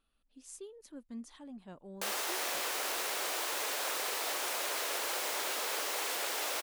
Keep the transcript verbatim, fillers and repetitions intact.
He seemed to have been telling her all the secrets.